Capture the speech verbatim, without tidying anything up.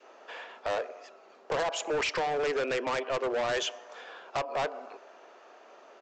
uh, perhaps more strongly than they might otherwise. I, I